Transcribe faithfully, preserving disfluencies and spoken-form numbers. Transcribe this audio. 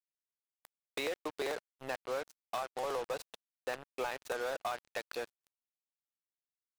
Peer-to-peer networks are more robust than client-server architectures.